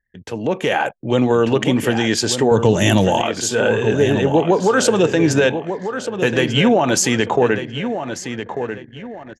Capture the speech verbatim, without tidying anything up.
to look at when we're looking for these historical analogs? Uh, what, what are some of the things that what, what are some of the that, that you want to see the court? You want to see the court? You want to